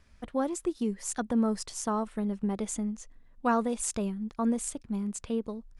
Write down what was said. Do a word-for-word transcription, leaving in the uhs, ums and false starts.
But what is the use of the most sovereign of medicines, while they stand on the sick man's table?